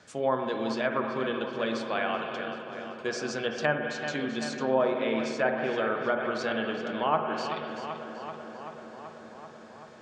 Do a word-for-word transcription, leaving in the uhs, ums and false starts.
form that was ever put into place by Auditor. This is an attempt to destroy a secular representative democracy.